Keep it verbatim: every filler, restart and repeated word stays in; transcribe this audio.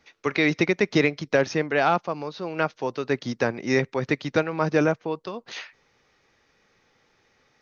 Porque viste que te quieren quitar siempre, ah, famoso, una foto te quitan y después te quitan nomás ya la foto.